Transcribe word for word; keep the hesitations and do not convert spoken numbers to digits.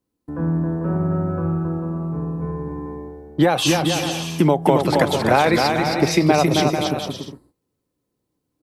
Γεια σου, είμαι ο Κώστας Κατσουράρης και σήμερα θα σου